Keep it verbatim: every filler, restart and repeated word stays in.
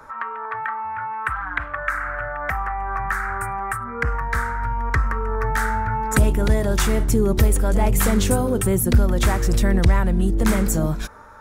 Take a little trip to a place called Dyke Central. With physical attraction, turn around and meet the mental.